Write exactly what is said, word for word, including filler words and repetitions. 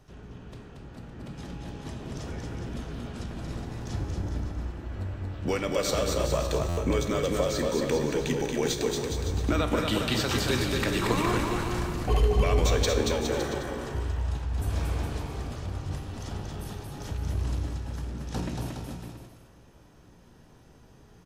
Buena pasada, Zapato. No es nada fácil con todo tu equipo puesto. Nada por aquí, quizás estés en el callejón. Vamos a echar un ojo.